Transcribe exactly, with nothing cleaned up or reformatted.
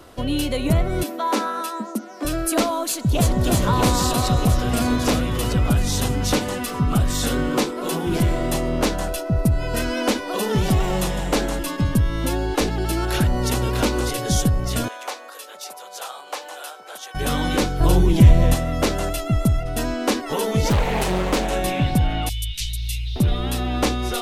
你的远方就是天堂。像我的灵魂早已变成满身青，满身路。Oh yeah, oh yeah。看见的看不见的瞬间的永恒的青草长了大雪表演。Oh yeah, oh yeah。